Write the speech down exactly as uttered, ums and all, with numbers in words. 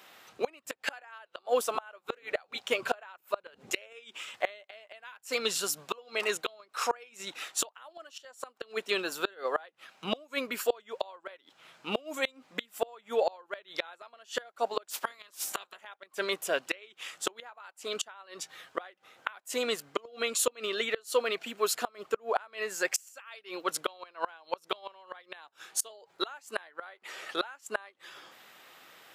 We need to cut out the most amount of video that we can cut out for the day, and, and, and our team is just blooming, it's going crazy. So I want to share something with you in this video, right? Moving before you are ready. Moving before you are ready, guys. I'm going to share a couple of experience stuff that happened to me today. So we have our team challenge, right? Our team is blooming, so many leaders, so many people is coming through. I mean, it's exciting what's going around, what's going on right now. So last night, right? Last night,